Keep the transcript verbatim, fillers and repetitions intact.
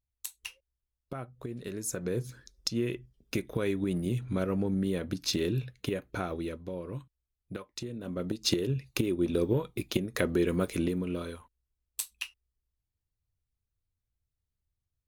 Pak Queen Elizabeth tye ki kwai winyi maromo mia abicel ki apar wiye aboro, dok tye namba abicel ki i wi lobo i kin kabedo ma kilimo loyo.